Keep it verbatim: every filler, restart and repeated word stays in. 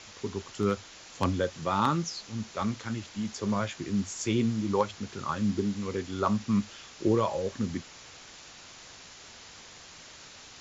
Produkte von LEDVANCE und dann kann ich die zum Beispiel in Szenen, die Leuchtmittel einbinden oder die Lampen oder auch eine